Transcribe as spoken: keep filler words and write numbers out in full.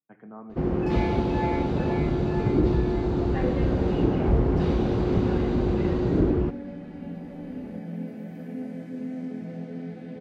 economic.